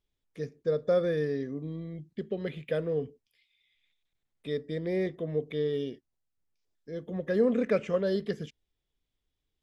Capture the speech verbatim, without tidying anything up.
que trata de un tipo mexicano que tiene como que, eh, como que hay un ricachón ahí que se